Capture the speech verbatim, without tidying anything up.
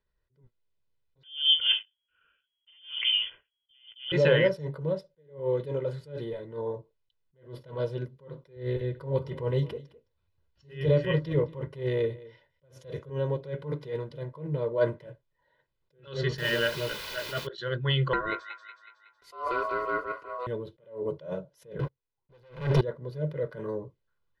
Sí se Igual a mí me ve. hacen cómodas, pero yo no las usaría, no. Me gusta más el porte como tipo naked. Ni siquiera Sí, deportivo, porque para estar con una moto deportiva en un trancón no aguanta. Entonces no, me sí se gusta ve, la, más la, la, la- la posición es muy incómoda. digamos, para Bogotá, cero. No sé ya cómo sea, pero acá no,